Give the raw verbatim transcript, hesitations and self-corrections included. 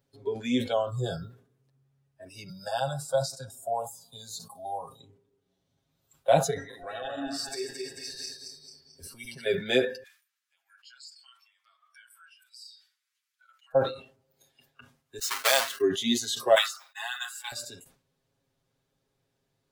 believed on him, and he manifested forth his glory. That's a grand statement. If we can admit that we're just talking about beverages at a party, this event where Jesus Christ manifested